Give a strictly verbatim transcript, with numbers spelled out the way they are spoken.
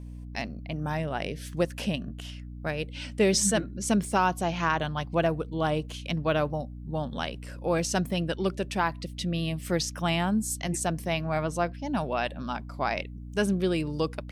in, in my life with kink, right? There's mm-hmm. some some thoughts I had on like what I would like and what I won't won't like, or something that looked attractive to me at first glance, and something where I was like, you know what, I'm not quite, doesn't really look